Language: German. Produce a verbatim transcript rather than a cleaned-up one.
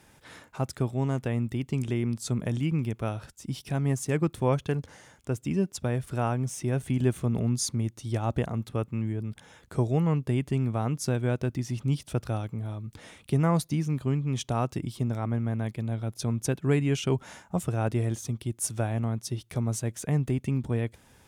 Hat Corona dein Datingleben zum Erliegen gebracht? Ich kann mir sehr gut vorstellen, dass diese zwei Fragen sehr viele von uns mit Ja beantworten würden. Corona und Dating waren zwei Wörter, die sich nicht vertragen haben. Genau aus diesen Gründen starte ich im Rahmen meiner Generation Z Radio Show auf Radio Helsinki zweiundneunzig Komma sechs ein Dating-Projekt,